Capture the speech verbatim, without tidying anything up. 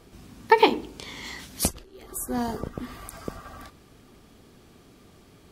Okay, so yes, uh,